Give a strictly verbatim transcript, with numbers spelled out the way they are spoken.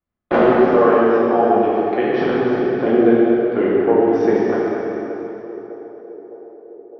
These are small modifications intended to improve the system.